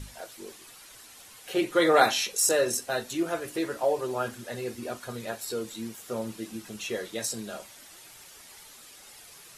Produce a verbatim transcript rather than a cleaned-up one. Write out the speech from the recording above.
Absolutely. Kate Gregorash says, uh, do you have a favorite Oliver line from any of the upcoming episodes you've filmed that you can share? Yes and no.